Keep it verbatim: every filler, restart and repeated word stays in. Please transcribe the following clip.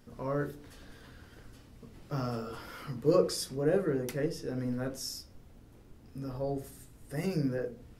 art, uh, books, whatever the case. I mean, that's the whole thing that